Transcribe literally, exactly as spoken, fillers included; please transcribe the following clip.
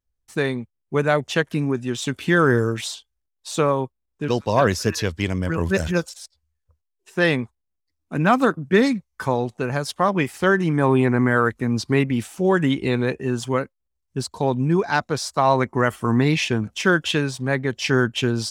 thing without checking with your superiors. So Bill Barr is said to have been a member of that thing. Another big cult that has probably thirty million Americans, maybe forty in it, is what is called New Apostolic Reformation. Churches, mega churches,